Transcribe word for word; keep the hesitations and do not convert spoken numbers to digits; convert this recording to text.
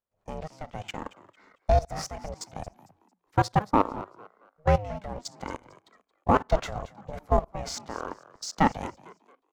in this literature is the second statement. First of all, we need to understand what to do before we start studying